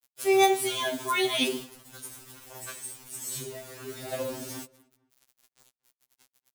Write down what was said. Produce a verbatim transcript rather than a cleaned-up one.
Fancy and pretty.